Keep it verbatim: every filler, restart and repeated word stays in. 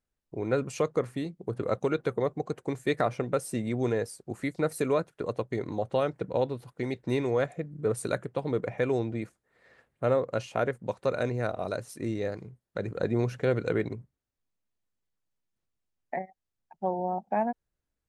والناس بتشكر فيه، وتبقى كل التقييمات ممكن تكون فيك عشان بس يجيبوا ناس، وفي في نفس الوقت بتبقى تقييم مطاعم تبقى واخدة تقييم اتنين وواحد، بس الأكل بتاعهم بيبقى حلو ونضيف. فأنا مبقاش عارف بختار أنهي على أساس إيه يعني. فدي بقى دي مشكلة بتقابلني. آه، هو فعلا